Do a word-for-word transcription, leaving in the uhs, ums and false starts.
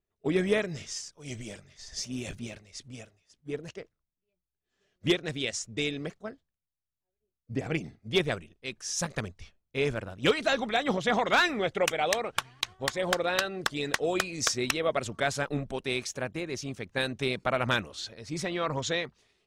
Hoy es viernes, hoy es viernes, sí es viernes, viernes. ¿Viernes qué? Viernes diez, ¿del mes cuál? De abril, diez de abril, exactamente, es verdad. Y hoy está de cumpleaños José Jordán, nuestro operador. José Jordán, quien hoy se lleva para su casa un pote extra de desinfectante para las manos. Sí, señor José,